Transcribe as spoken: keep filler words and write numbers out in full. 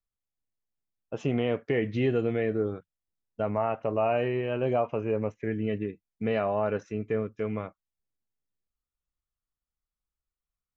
assim, meio perdida no meio do, da mata lá, e é legal fazer umas trilhinhas de meia hora, assim, tem, tem uma.